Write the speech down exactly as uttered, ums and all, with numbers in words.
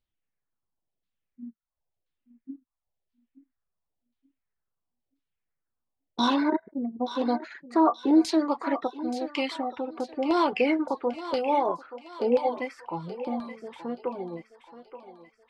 ああ、なるほど。じゃあ、妊娠が彼とコミュニケーションを取るときは、言語としては英語ですかね？それとも